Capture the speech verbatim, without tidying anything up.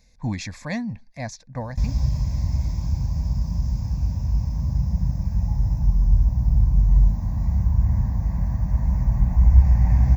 Who is your friend? Asked Dorothy.